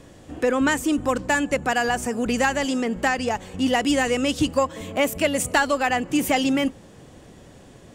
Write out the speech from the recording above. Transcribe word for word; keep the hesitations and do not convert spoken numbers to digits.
Pero más importante para la seguridad alimentaria y la vida de México es que el Estado garantice alimentos